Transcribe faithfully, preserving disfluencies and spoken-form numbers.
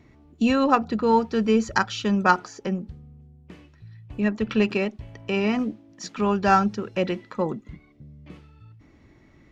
you have to go to this action box and you have to click it and scroll down to edit code.